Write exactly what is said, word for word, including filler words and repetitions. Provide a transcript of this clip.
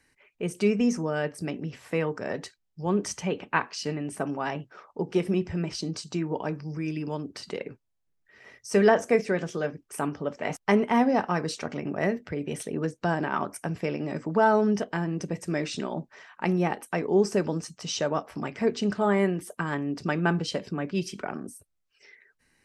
is, do these words make me feel good, want to take action in some way, or give me permission to do what I really want to do? So let's go through a little example of this. An area I was struggling with previously was burnout and feeling overwhelmed and a bit emotional. And yet I also wanted to show up for my coaching clients and my membership for my beauty brands.